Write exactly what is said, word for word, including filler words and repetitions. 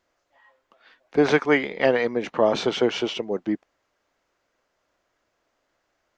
Physically, an image processor system would be